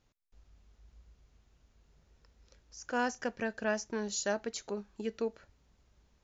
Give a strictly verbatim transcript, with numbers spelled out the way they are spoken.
сказка про красную шапочку ютуб